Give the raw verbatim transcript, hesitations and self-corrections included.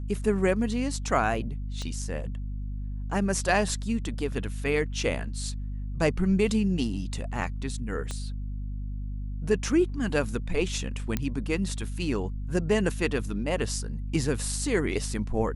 "If the remedy is tried," she said, "I must ask you to give it a fair chance by permitting me to act as nurse. The treatment of the patient when he begins to feel the benefit of the medicine is of serious importance.